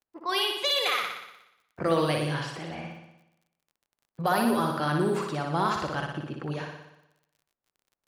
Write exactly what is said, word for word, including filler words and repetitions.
Kuin sinä! Rolle ihastelee. Vainu alkaa nuuhkia vaahtokarkkitipuja.